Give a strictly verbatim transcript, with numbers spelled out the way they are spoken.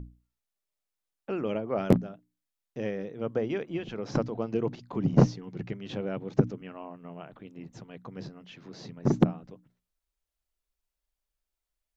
Allora, guarda, eh, vabbè, io, io c'ero stato quando ero piccolissimo perché mi ci aveva portato mio nonno, ma quindi insomma è come se non ci fossi mai stato.